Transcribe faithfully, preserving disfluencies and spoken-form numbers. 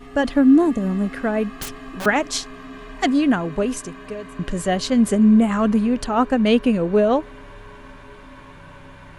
But her mother only cried, "Wretch! Have you not wasted goods and possessions, and now do you talk of making a will?"